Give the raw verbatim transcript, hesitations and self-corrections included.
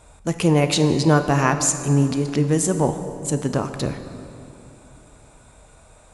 The connection is not perhaps immediately visible, said the doctor.